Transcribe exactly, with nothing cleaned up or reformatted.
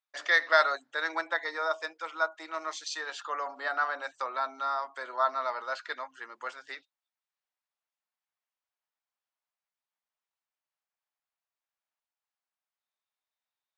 Es que, claro, ten en cuenta que yo de acentos latinos no sé si eres colombiana, venezolana, peruana, la verdad es que no, si me puedes decir.